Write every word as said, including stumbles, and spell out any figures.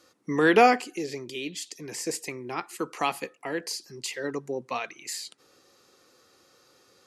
Murdoch is engaged in assisting not-for-profit arts and charitable bodies.